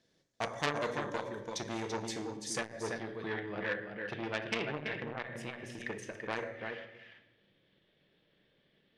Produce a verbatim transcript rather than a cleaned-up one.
a part of your book to be able to send with your query letter to be like, hey, look, I can write, see, this is good stuff, right? right?